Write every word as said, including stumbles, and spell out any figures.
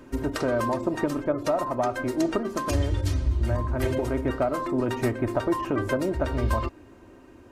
इस मौसम केंद्र के अनुसार हवा की ऊपरी सतह में घने कोहरे के कारण सूरज की तपिश जमीन तक नहीं पहुंची।